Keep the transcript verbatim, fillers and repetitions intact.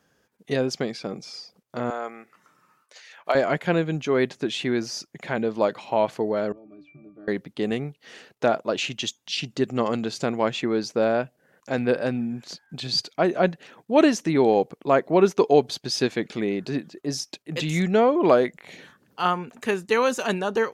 Yeah, this makes sense. Um, I I kind of enjoyed that she was kind of like half aware almost from the very beginning, that like she just she did not understand why she was there, and the and just I I what is the orb like? What is the orb specifically? Do, is do It's you know like? um because there was another